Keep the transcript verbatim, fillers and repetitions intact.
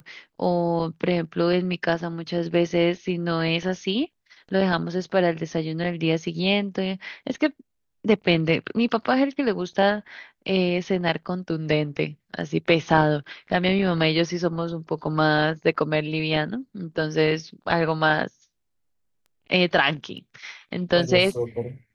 O, por ejemplo, en mi casa muchas veces, si no es así, lo dejamos es para el desayuno del día siguiente. Es que depende. Mi papá es el que le gusta eh, cenar contundente, así pesado. En cambio, mi mamá y yo sí somos un poco más de comer liviano, entonces algo más eh, tranqui. Oye, Entonces, súper.